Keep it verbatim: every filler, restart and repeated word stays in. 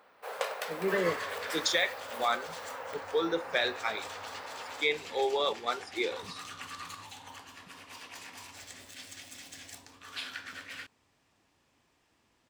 So check one to pull the felt hide, skin over one's ears.